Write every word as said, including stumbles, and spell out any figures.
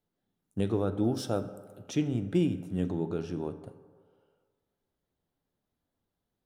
Njegova duša čini bit njegovoga života.